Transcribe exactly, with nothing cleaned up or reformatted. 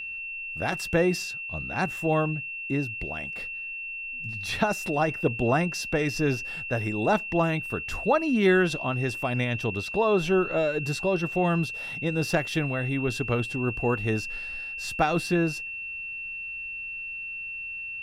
That space on that form is blank. Just like the blank spaces that he left blank for twenty years on his financial disclosure uh, disclosure forms in the section where he was supposed to report his spouse's